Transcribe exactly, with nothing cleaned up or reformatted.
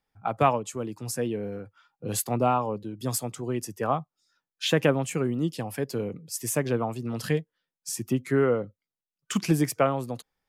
à part, tu vois, les conseils euh, euh, standards de bien s'entourer, et cetera. Chaque aventure est unique et en fait, euh, c'était ça que j'avais envie de montrer. C'était que euh, toutes les expériences d'entreprise